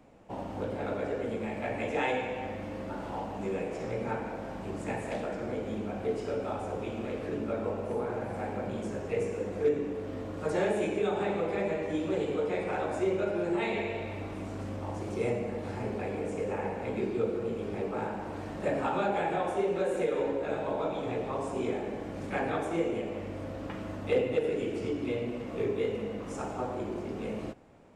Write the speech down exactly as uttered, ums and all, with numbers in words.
หัวใจเราก็จะเป็นยังไงการหายใจหอบเหนื่อยใช่ไหมครับหิวแสบแสบเราจะไม่ดีมันเป็นเชื้อต่อสวิงไม่ขึ้นก็ลงเพราะว่าร่างกายมันมีสเตรสเกิดขึ้นเพราะฉะนั้นสิ่งที่เราให้คนไข้ทันทีเมื่อเห็นคนไข้ขาดออกซิเจนก็คือให้ออกซิเจนให้ไปอย่าเสียดายให้หยุดหยุดไม่มีใครว่าแต่ถามว่าการให้ออกซิเจนเมื่อเซลล์เราบอกว่ามีไฮพอกเซียการให้ออกซิเจนเนี่ยเป็น definitive treatment หรือเป็น supportive treatment